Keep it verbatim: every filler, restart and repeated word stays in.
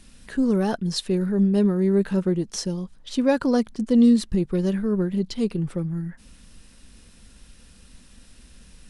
Cooler atmosphere, her memory recovered itself. She recollected the newspaper that Herbert had taken from her.